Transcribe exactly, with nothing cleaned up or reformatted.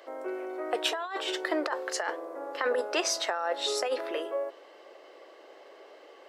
A charged conductor can be discharged safely.